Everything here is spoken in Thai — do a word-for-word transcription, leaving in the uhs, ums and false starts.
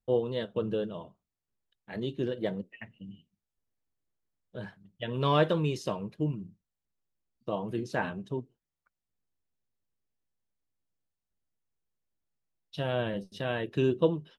โมงเนี่ยคนเดินออกอันนี้คืออย่างแรกเอออย่างน้อยต้องมีสองทุ่มสองถึงสามทุ่มใช่ใช่คือเขา